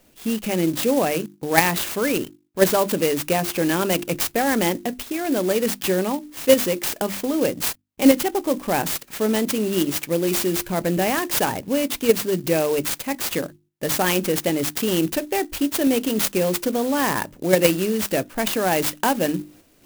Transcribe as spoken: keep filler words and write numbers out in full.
he can enjoy rash-free. Results of his gastronomic experiment appear in the latest journal, Physics of Fluids. In a typical crust, fermenting yeast releases carbon dioxide, which gives the dough its texture. The scientist and his team took their pizza-making skills to the lab, where they used a pressurized oven